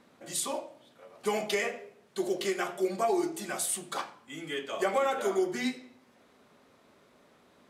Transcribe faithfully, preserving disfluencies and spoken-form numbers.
biso donc tokoke na combat oti na suka yangona tolobi